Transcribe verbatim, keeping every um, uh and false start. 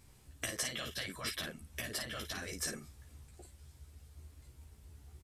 Ez zaituzte ikusten, ez zaituzte aditzen.